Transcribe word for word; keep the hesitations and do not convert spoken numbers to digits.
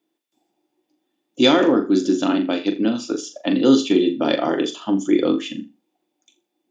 The artwork was designed by Hipgnosis and illustrated by artist Humphrey Ocean.